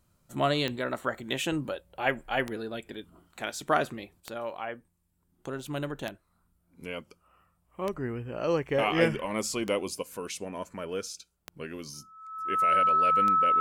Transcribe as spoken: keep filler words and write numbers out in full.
money and got enough recognition, but I I really liked it. It kind of surprised me, so I put it as my number ten. Yeah, I'll agree with it. I like it. Uh, yeah. I, honestly, that was the first one off my list. Like, it was, if I had eleven, that